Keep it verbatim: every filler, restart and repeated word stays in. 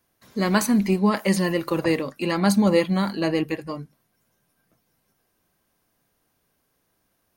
La más antigua es la del Cordero y la más moderna la del perdón.